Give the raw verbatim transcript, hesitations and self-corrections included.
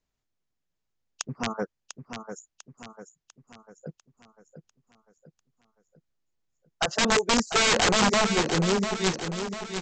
हाँ हाँ हाँ हाँ हाँ। अच्छा मूवीज से अभी न्यू मूवी